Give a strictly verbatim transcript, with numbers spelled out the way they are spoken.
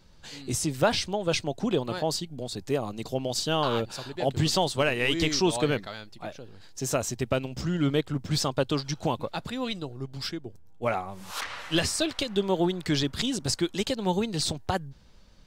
Et c'est vachement vachement cool et on apprend ouais. aussi que bon c'était un nécromancien euh, ah, en puissance, voilà il y avait oui, quelque chose bon, quand même, même ouais. ouais. c'est ça, c'était pas non plus le mec le plus sympatoche du coin quoi. A priori non, le boucher bon. Voilà, la seule quête de Morrowind que j'ai prise, parce que les quêtes de Morrowind elles sont pas